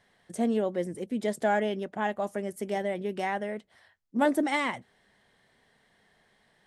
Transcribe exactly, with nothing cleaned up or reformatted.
a ten-year-old business, if you just started and your product offering is together and you're gathered, run some ads.